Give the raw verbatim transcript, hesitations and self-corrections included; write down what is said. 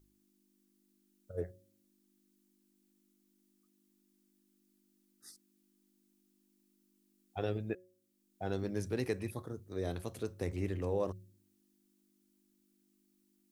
أيوه. انا من... انا بالنسبه لي كانت دي فقره، يعني فتره تغيير اللي هو